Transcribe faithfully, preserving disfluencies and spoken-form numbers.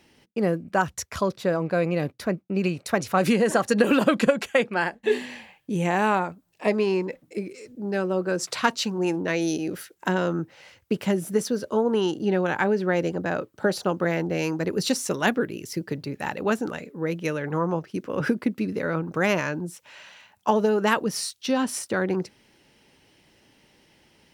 you know, that culture ongoing, you know, twenty, nearly twenty-five years after No Logo came out. Yeah. I mean, No Logo's touchingly naive um, because this was only, you know, when I was writing about personal branding, but it was just celebrities who could do that. It wasn't like regular, normal people who could be their own brands, although that was just starting to